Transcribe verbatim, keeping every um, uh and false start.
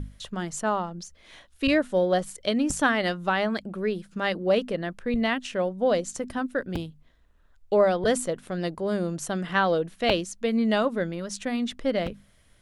my sobs, fearful lest any sign of violent grief might waken a preternatural voice to comfort me, or elicit from the gloom some hallowed face bending over me with strange pity.